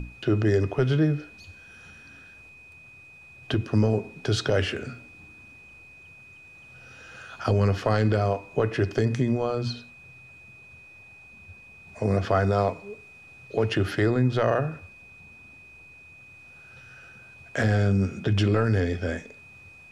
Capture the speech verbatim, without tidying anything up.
to be inquisitive, to promote discussion. I want to find out what your thinking was. I want to find out what your feelings are. And did you learn anything?